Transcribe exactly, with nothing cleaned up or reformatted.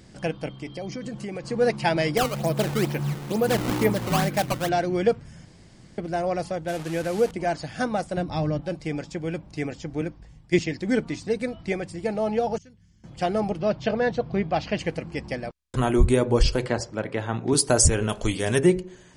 qilib turib ketgan. O'sha uchun temirchi bu da kamaygan, xotir shu uchun. Bo'lmasa bu temirchilarning katta-kattalari o'lib, bizlarning ola sohiblari dunyoda o'tdi, garchi hammasidan ham avloddan temirchi bo'lib, temirchi bo'lib pesh eltib yuribdi. Lekin temirchilikka non yog' uchun chandan bir dod chiqmagancha qo'yib boshqa ishga turib ketganlar. Texnologiya boshqa kasblarga ham o'z ta'sirini qo'yganidek,